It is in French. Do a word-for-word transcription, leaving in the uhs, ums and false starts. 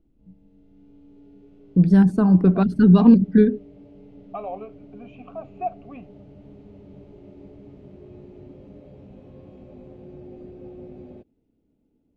Ou bien ça, on peut pas savoir non plus. Alors, le, le chiffrage, certes, oui.